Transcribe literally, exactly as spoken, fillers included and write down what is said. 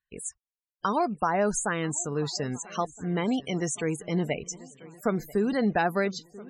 Our bioscience solutions help many industries innovate, from food and beverage